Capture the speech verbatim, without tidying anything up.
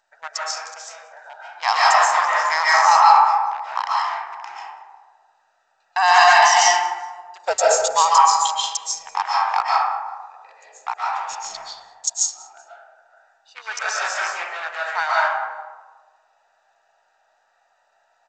Yeah, let's uh, put this she was just